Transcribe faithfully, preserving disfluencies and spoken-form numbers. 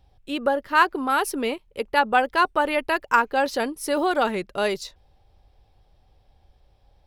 ई बरखाक मासमे एकटा बड़का पर्यटक आकर्षण सेहो रहैत अछि।